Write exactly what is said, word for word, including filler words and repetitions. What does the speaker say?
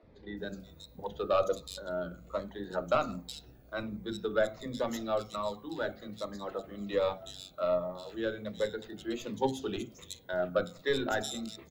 than most of the other uh, countries have done. And with the vaccine coming out now, two vaccines coming out of India, uh, we are in a better situation, hopefully. Uh, but still, I think